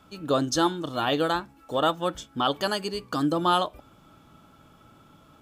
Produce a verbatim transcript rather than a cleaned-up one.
Ganjam, Rayagada, Koraput, Malkangiri, Kandhamal